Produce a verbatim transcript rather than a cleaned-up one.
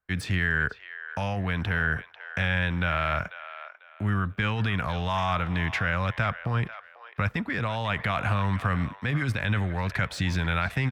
dudes here all winter, and uh, we were building a lot of new trail at that point. But I think we had all like got home from, maybe it was the end of a World Cup season, and I think